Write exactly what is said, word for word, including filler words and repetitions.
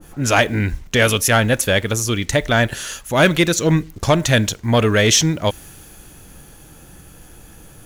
Seiten der sozialen Netzwerke. Das ist so die Tagline. Vor allem geht es um Content Moderation.